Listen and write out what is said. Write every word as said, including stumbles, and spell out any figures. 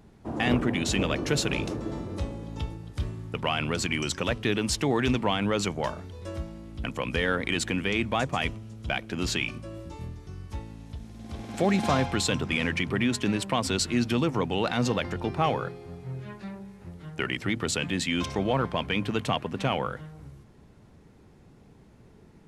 and producing electricity. The brine residue is collected and stored in the brine reservoir, and from there it is conveyed by pipe back to the sea. forty-five percent of the energy produced in this process is deliverable as electrical power. thirty-three percent is used for water pumping to the top of the tower.